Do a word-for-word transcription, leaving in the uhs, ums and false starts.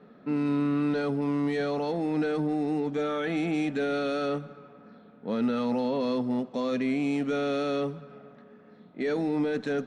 إنهم يرونه بعيدا ونراه قريبا يوم تكون